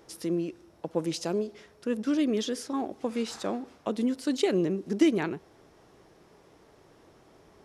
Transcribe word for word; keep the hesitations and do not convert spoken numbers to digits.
z tymi opowieściami, które w dużej mierze są opowieścią o dniu codziennym Gdynian.